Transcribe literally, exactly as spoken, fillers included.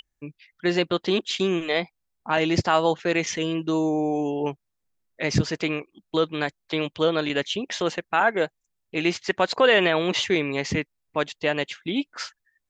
Por exemplo, eu tenho TIM, né? Aí ele estava oferecendo, é, se você tem um plano, na- tem um plano ali da TIM, que se você paga, ele, você pode escolher, né? Um streaming. Aí você pode ter a Netflix,